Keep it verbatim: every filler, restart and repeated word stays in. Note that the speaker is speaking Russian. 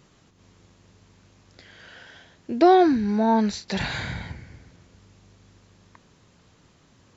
дом монстр